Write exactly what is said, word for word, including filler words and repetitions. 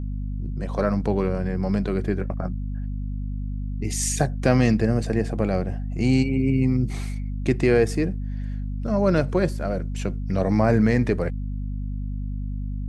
mejorar un poco en el momento que estoy trabajando. Exactamente, no me salía esa palabra. ¿Y qué te iba a decir? No, bueno, después, a ver, yo normalmente, por